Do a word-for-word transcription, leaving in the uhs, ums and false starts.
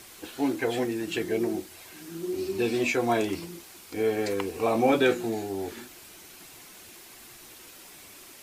Spun că unii zice că nu devin și-o mai e, la modă cu